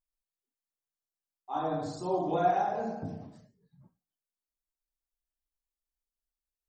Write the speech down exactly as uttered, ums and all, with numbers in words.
I am so glad